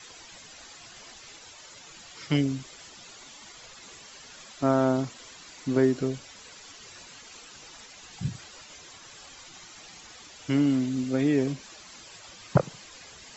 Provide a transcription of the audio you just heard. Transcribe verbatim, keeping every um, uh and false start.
हम्म। हाँ, वही तो। हम्म, वही है।